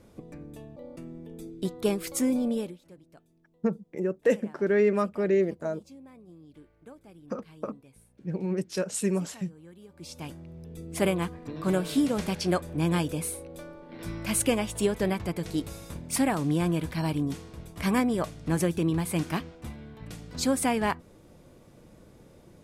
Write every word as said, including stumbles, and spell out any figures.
一見普通に見える人々寄って狂いまくりみたいなでもめっちゃすいません。より良くしたい、それがこのヒーローたちの願いです。助けが必要となった時、空を見上げる代わりに鏡を覗いてみませんか。詳細は